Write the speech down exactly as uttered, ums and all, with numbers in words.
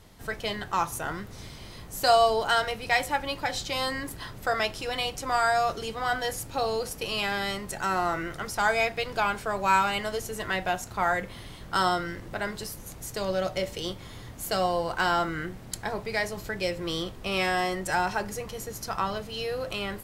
freaking awesome. So um, if you guys have any questions for my Q and A tomorrow, leave them on this post. And um, I'm sorry I've been gone for a while. I know this isn't my best card, um, but I'm just still a little iffy. So um, I hope you guys will forgive me. And uh, hugs and kisses to all of you. And